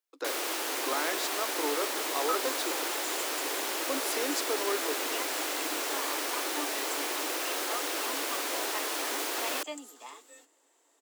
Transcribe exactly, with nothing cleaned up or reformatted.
होत आहे, क्लायंट्सना प्रोडक्ट आवडतच होतं, पण सेल्स कन्वर्ट होत नाही.